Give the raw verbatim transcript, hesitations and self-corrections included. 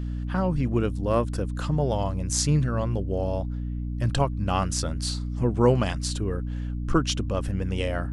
How he would have loved to have come along and seen her on the wall and talked nonsense, or romance to her, perched above him in the air.